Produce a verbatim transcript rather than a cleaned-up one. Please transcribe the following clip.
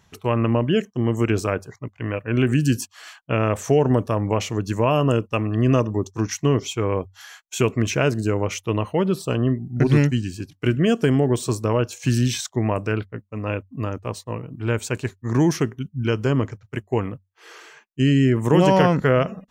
виртуальным объектам и вырезать их, например. Или видеть э, формы там вашего дивана, там не надо будет вручную все, все отмечать, где у вас что находится. Они будут mm-hmm. видеть эти предметы и могут создавать физическую модель как бы на, на этой основе. Для всяких игрушек, для демок это прикольно. И вроде Но... как...